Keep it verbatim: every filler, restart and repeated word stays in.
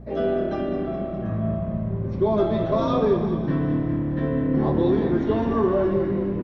It's gonna be cloudy. I believe it's gonna rain.